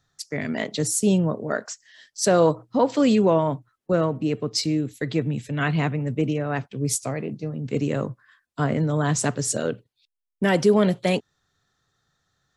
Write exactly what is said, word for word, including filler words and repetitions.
experiment, just seeing what works. So hopefully you all will be able to forgive me for not having the video after we started doing video uh, in the last episode. Now, I do want to thank